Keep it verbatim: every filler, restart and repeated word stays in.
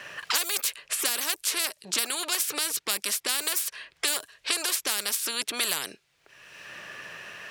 امِچ سرحد چھِ جنوٗبس منٛز پٲکِستانس تہٕ ہندوستانس سۭتۍ مِلان۔